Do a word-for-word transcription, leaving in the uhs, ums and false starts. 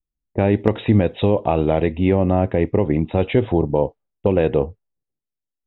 kaj proksimeco al la regiona kaj provinca ĉefurbo, Toledo.